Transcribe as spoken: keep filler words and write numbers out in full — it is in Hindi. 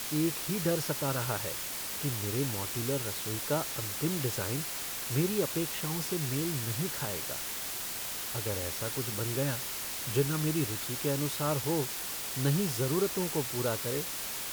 एक ही डर सता रहा है कि मेरे मॉड्यूलर रसोई का अंतिम डिज़ाइन मेरी अपेक्षाओं से मेल नहीं खाएगा। अगर ऐसा कुछ बन गया जो न मेरी रुचि के अनुसार हो, न ही ज़रूरतों को पूरा करे,